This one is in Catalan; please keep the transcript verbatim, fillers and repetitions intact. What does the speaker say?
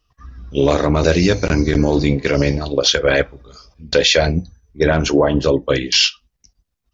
La ramaderia prengué molt d'increment en la seva època, deixant grans guanys al país.